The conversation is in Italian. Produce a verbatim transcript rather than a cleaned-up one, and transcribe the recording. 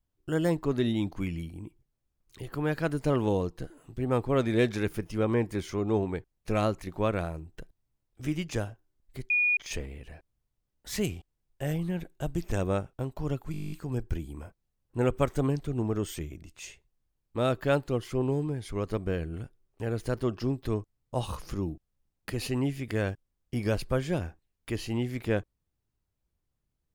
l'elenco degli inquilini. E come accade talvolta, prima ancora di leggere effettivamente il suo nome tra altri quaranta, vidi già che c'era. Sì, Einar abitava ancora qui come prima, nell'appartamento numero sedici, ma accanto al suo nome sulla tabella era stato aggiunto Hochfru, che significa i Gaspajá, che significa